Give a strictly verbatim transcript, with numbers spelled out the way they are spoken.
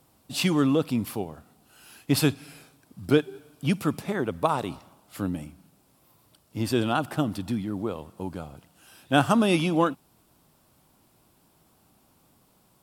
that you were looking for. He said, but you prepared a body for me. He said, and I've come to do your will, oh God. Now, how many of you weren't